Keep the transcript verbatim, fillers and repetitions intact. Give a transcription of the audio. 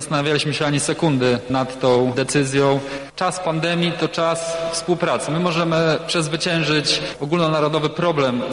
Zastanawialiśmy się ani sekundy nad tą decyzją. Czas pandemii to czas współpracy. My możemy przezwyciężyć ogólnonarodowy problem